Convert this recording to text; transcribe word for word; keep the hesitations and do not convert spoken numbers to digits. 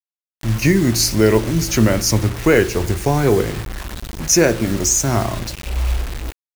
Gudes little instruments on the bridge of the violin, deadening the sound.